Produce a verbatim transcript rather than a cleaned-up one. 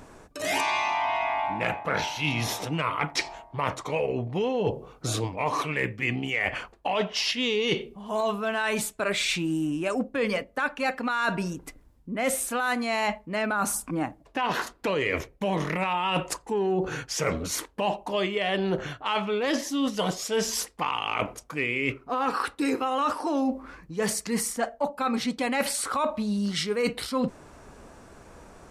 Neprzyst nad, matko Ubu, zmochly by mě oči. Hovnaj sprší, je úplně tak, jak má být. Neslaně, nemastně. Tak to je v pořádku, jsem spokojen a vlezu zase zpátky. Ach ty valachu, jestli se okamžitě nevzchopíš, vytřu...